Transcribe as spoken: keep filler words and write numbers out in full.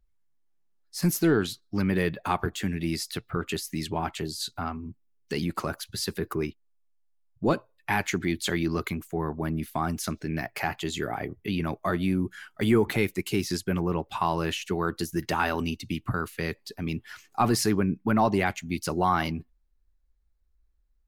Since there's limited opportunities to purchase these watches um, that you collect specifically, what attributes are you looking for when you find something that catches your eye? You know, are you are you okay if the case has been a little polished, or does the dial need to be perfect? I mean, obviously, when when all the attributes align,